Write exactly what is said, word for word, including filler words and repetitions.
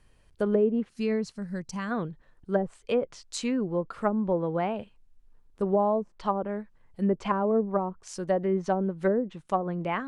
The lady fears for her town, lest it, too, will crumble away. The walls totter, and the tower rocks so that it is on the verge of falling down.